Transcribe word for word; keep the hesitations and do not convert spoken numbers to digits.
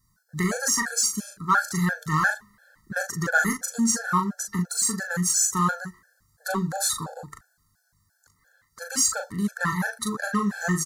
Bij de sacristie wachtte hij daar, met de baret in zijn hand en tussen de mensen staande, Don Bosco op. De bisschop liep naar hem toe en omhelsde